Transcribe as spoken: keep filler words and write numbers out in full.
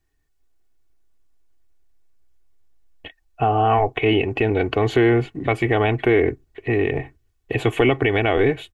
Ah, ok, entiendo. Entonces, básicamente, eh, eso fue la primera vez.